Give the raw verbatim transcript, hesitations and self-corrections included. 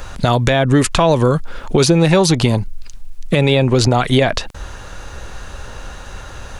Now Bad Rufe Tolliver was in the hills again, and the end was not yet.